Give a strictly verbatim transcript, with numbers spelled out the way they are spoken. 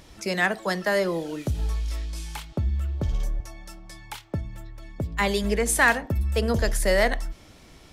Gestionar cuenta de Google. Al ingresar, tengo que acceder